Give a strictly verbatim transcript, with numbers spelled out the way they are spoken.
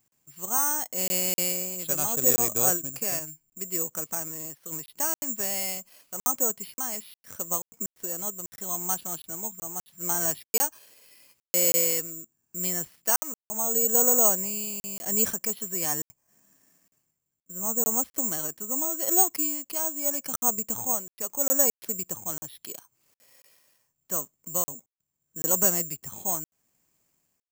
עברה, שנה של ירידות מן כן, בדיוק, אלפיים עשרים ושתיים, ואמרתי לו, תשמע, יש חברות מצוינות במחיר ממש ממש נמוך, זה ממש זמן להשקיע, מן הסתם, הוא אמר לי, לא, לא, לא, אני, אני אחכה שזה יעלה. אז אמרתי לו, מה זאת אומרת? אז הוא אמר לי, לא, כי, כי אז יהיה לי ככה ביטחון, שהכל עולה, יש לי ביטחון להשקיע. טוב, בואו, זה לא באמת ביטחון,